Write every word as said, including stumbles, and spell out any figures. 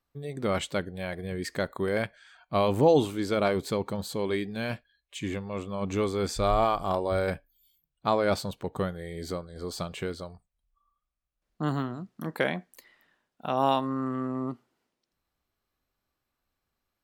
Nikto až tak nejak nevyskakuje. Wolves vyzerajú celkom solídne, čiže možno Jose Sa, ale, ale ja som spokojný so, so Sanchezom. Uh-huh, OK. Um,